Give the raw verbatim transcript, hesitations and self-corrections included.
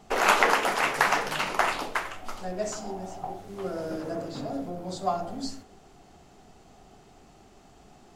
Merci, merci beaucoup euh, Natacha. Bon, bonsoir à tous.